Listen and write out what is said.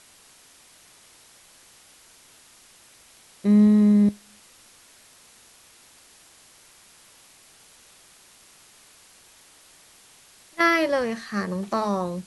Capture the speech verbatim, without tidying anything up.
อืมได้เลยค่ะน้องตอง